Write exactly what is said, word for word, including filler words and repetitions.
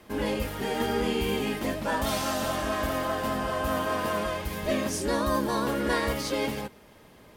Make believe goodbye. There's no more magic.